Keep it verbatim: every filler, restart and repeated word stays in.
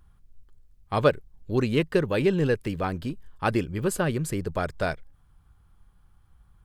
அவர் ஒரு ஏக்கர் வயல் நிலத்தை வாங்கி அதில் விவசாயம் செய்து பார்த்தார்.